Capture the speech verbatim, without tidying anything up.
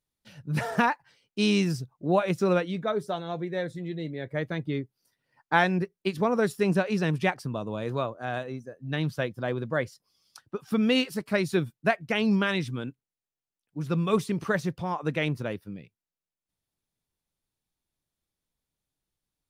That is what it's all about. You go, son, and I'll be there as soon as you need me. Okay, thank you. And it's one of those things that his name's Jackson, by the way, as well. Uh, he's a namesake today with a brace. But for me, it's a case of that game management was the most impressive part of the game today for me.